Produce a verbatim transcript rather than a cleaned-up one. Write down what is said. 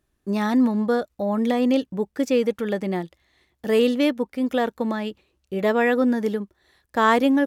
ഞാൻ മുമ്പ് ഓൺലൈനിൽ ബുക്ക് ചെയ്തിട്ടുള്ളതിനാൽ റെയിൽവേ ബുക്കിംഗ് ക്ലാർക്കുമായി ഇടപഴകുന്നതിലും കാര്യങ്ങൾ